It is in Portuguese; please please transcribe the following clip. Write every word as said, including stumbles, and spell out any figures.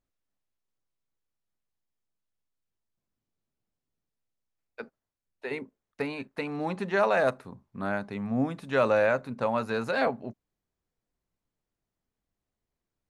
Tem, tem, tem muito dialeto, né? Tem muito dialeto, então às vezes é o